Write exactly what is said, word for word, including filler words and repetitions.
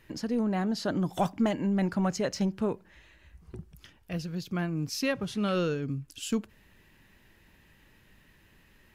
Så er det jo nærmest sådan rockmanden, man kommer til at tænke på. Altså hvis man ser på sådan noget øh, sub